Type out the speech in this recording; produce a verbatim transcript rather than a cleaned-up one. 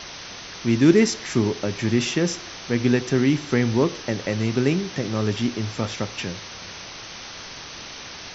We do this through a judicious regulatory framework and enabling technology infrastructure.